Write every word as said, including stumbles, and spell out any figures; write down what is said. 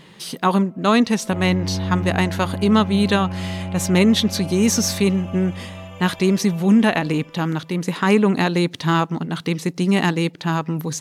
Auch im Neuen Testament haben wir einfach immer wieder, dass Menschen zu Jesus finden, nachdem sie Wunder erlebt haben, nachdem sie Heilung erlebt haben und nachdem sie Dinge erlebt haben, wo